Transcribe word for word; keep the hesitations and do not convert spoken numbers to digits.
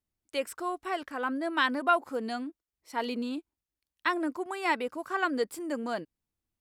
टेक्सखौ file खालामनो मानो बावखो नों, शालिनि? आं नोंखौ मैया बेखौ खालामनो थिन्दोंमोन।